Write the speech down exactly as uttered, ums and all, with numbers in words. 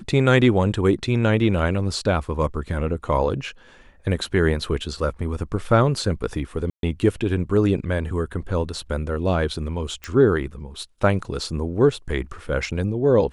eighteen ninety-one to eighteen ninety-nine on the staff of Upper Canada College, an experience which has left me with a profound sympathy for the many gifted and brilliant men who are compelled to spend their lives in the most dreary, the most thankless, and the worst-paid profession in the world.